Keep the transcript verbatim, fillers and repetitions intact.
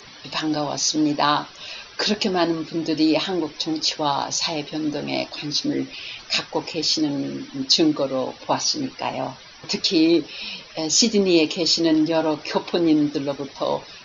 반가웠습니다. 그렇게 많은 분들이 한국 정치와 사회 변동에 관심을 갖고 계시는 증거로 보았으니까요. 특히 시드니에 계시는 여러 교포님들로부터